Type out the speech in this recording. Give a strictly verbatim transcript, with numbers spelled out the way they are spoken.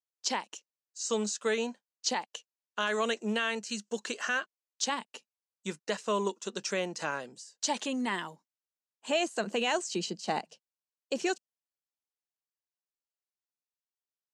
Check. Sunscreen? Check. Ironic nineties bucket hat? Check. You've defo looked at the train times. Checking now. Here's something else you should check. If you're